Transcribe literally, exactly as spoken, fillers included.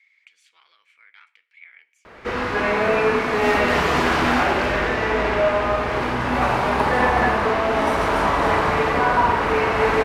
to swallow for adoptive parents.